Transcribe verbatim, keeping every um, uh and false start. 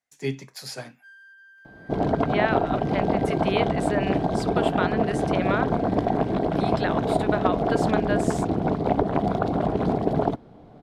tätig zu sein. Ja, Authentizität ist ein super spannendes Thema. Wie glaubst du überhaupt, dass man das